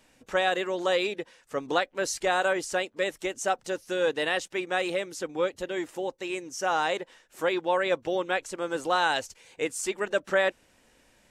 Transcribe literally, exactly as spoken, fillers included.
Proud It'll Lead from Black Moscato. Saint Beth gets up to third. Then Ashby Mayhem, some work to do, fourth the inside. Free Warrior, Born Maximum is last. It's Sigrid the Proud.